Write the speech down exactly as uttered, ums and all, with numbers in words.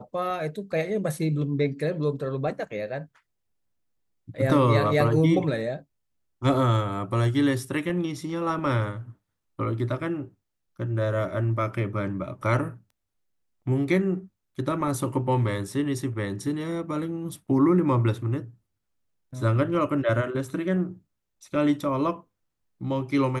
apa itu kayaknya masih belum bengkelnya belum terlalu banyak ya kan? Yang Betul, yang yang apalagi umum lah ya. heeh, apalagi listrik kan ngisinya lama. Kalau kita kan kendaraan pakai bahan bakar, mungkin kita masuk ke pom bensin, isi bensin ya paling sepuluh lima belas menit. Sedangkan Hmm. kalau kendaraan listrik kan sekali colok mau kilometer